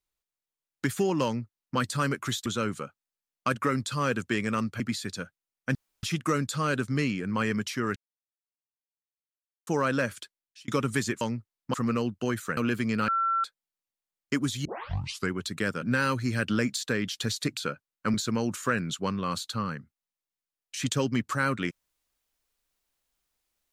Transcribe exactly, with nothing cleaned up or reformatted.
Before long, my time at Crystal was over. I'd grown tired of being an unpaid babysitter, and she'd grown tired of me and my immaturity. Before I left, she got a visit from an old boyfriend now living in Ireland. It was years they were together. Now he had late-stage testicular and some old friends one last time. She told me proudly